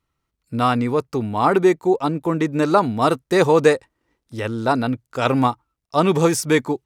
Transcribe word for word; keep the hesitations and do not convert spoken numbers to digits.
ನಾನಿವತ್ತು ಮಾಡ್ಬೇಕು ಅನ್ಕೊಂಡಿದ್ನೆಲ್ಲ ಮರ್ತೇ ಹೋದೆ, ಎಲ್ಲ ನನ್ ಕರ್ಮ, ಅನುಭವ್ಸ್ಬೇಕು.